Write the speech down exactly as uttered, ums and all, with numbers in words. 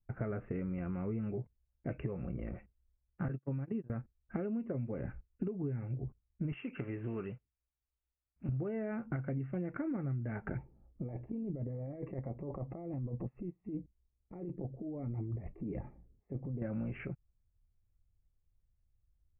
akala sehemu ya mawingu akiwa mwenyewe. Alipomaliza, alimwita mbweha, "Ndugu yangu, nishike vizuri." Mbweha akajifanya kama anamdaka, lakini badala yake akatoka pale ambapo fisi alipokuwa anamdakia sekunde ya mwisho.